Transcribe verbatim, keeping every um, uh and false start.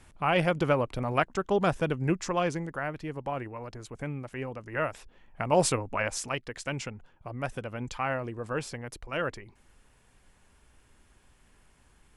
I have developed an electrical method of neutralizing the gravity of a body while it is within the field of the Earth, and also, by a slight extension, a method of entirely reversing its polarity.